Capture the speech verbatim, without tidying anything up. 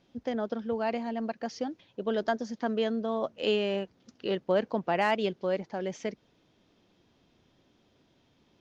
en otros lugares a la embarcación y por lo tanto se están viendo eh, el poder comparar y el poder establecer